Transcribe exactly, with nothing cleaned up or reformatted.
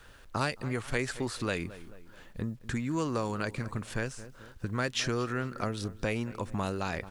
I am your faithful slave, and to you alone I can confess that my children are the bane of my life.